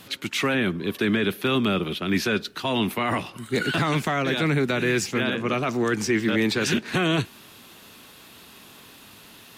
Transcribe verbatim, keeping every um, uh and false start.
to portray him if they made a film out of it? And he said Colin Farrell. Yeah, Colin Farrell, yeah. I don't know who that is, but, yeah. but I'll have a word and see if you'd be interested.